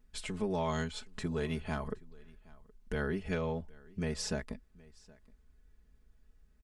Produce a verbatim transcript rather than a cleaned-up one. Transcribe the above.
Mister Villars to Lady Howard. Berry Hill, May second.